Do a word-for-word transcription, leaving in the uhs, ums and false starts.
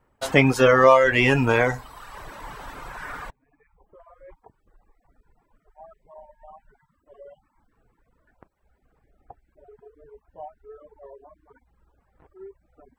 things that are already in there.